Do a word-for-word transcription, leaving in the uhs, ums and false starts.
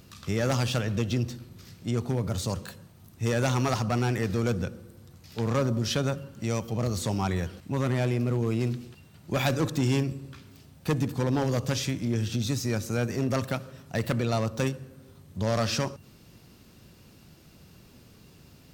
hay-adaha sharci dejinta iyo kuwa garsoorka hay-adaha madax bannaan ee dowladda ururada bulshada iyo khubarada Soomaaliyeed mudanayaal iyo marwooyin waxaad ogtihiin kadib kulamo wada tashi iyo heshiisyo siyaasadeed in dalka ay ka bilaabatay doorasho